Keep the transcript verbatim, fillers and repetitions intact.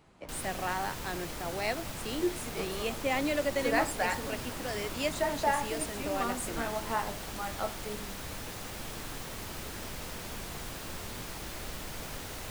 cerrada a nuestra web, ¿sí? Y este año lo que tenemos so es un registro de diez fallecidos en toda la semana.